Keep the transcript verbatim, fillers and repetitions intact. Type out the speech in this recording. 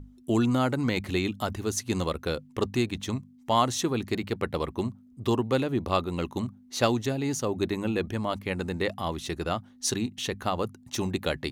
ഉൾനാടൻ മേഖലയിൽ അധിവസിക്കുന്നവർക്ക്, പ്രത്യേകിച്ചും പാർശ്വവൽക്കരിക്കപ്പെട്ടവർക്കും ദുർബല വിഭാഗങ്ങൾക്കും ശൗചാലയ സൗകര്യങ്ങൾ ലഭ്യമാക്കേണ്ടതിന്റെ ആവശ്യകത ശ്രീ ഷെഖാവത്ത് ചൂണ്ടിക്കാട്ടി.